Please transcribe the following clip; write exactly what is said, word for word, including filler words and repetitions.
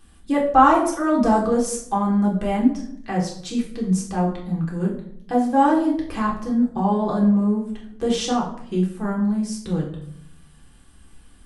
Yet bides Earl Douglas on the bent, as chieftain stout and good, as valiant captain all unmoved, the shock he firmly stood.